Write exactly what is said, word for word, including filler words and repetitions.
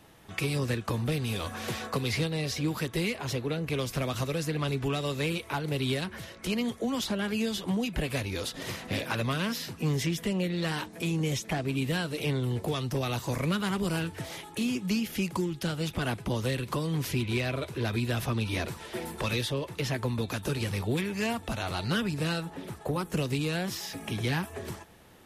del convenio. Comisiones y U G T aseguran que los trabajadores del manipulado de Almería tienen unos salarios muy precarios. Eh, además, insisten en la inestabilidad en cuanto a la jornada laboral y dificultades para poder conciliar la vida familiar. Por eso, esa convocatoria de huelga para la Navidad, cuatro días que ya